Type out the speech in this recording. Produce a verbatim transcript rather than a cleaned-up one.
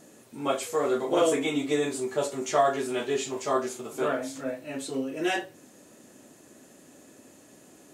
much further. But once well, again, you get into some custom charges and additional charges for the films. Right, right, absolutely. And that